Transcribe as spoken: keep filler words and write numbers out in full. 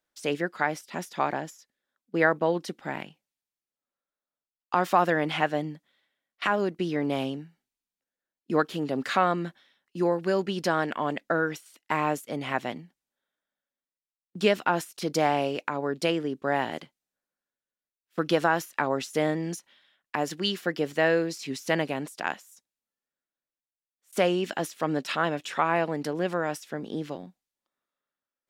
Savior Christ has taught us, we are bold to pray. Our Father in heaven, hallowed be your name. Your kingdom come, your will be done on earth as in heaven. Give us today our daily bread. Forgive us our sins, as we forgive those who sin against us. Save us from the time of trial and deliver us from evil.